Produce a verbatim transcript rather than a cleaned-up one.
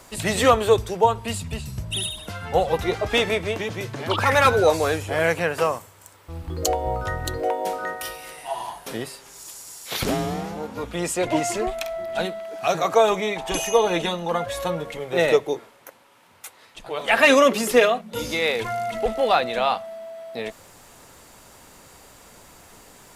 비주 하면서 두 번 비시 비시 비. 어 어떻게? 아, 비 비 비 비 비. 저 카메라 보고 한번 해주시죠. 네, 이렇게 해서 비스. 뭐, 뭐 비스야 비스? 아니 아, 아까 여기 저 슈가가 얘기한 거랑 비슷한 느낌인데. 네. 그래갖고 약간 이거랑 비슷해요. 이게 뽀뽀가 아니라. 네.